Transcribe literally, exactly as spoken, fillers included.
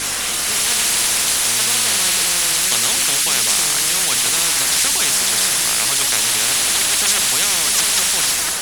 可能不会吧，因为我觉得能吃过一次就行了，然后就感觉就是不要重之后